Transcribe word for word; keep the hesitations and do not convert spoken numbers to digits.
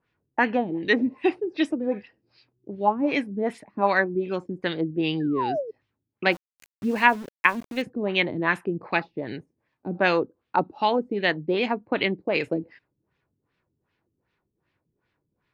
Again, this this is just something like, why is this how our legal system is being used? Like, you have activists going in and asking questions about a policy that they have put in place. Like,